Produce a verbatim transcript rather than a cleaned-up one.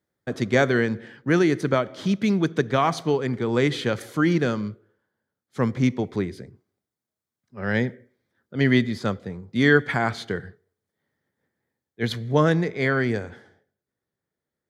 together. And really, it's about keeping with the gospel in Galatia, freedom from people-pleasing. All right? Let me read you something. Dear pastor, there's one area